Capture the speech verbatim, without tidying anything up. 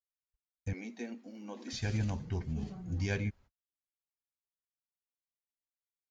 Emiten un noticiario nocturno, diario.